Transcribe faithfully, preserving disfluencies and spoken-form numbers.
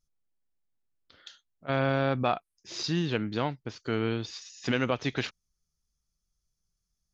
Euh, bah, si, j'aime bien, parce que c'est même le parti que je